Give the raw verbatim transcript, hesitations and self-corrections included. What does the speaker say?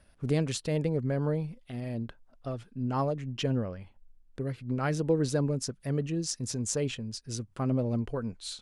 with the understanding of memory and of knowledge generally. The recognizable resemblance of images and sensations is of fundamental importance.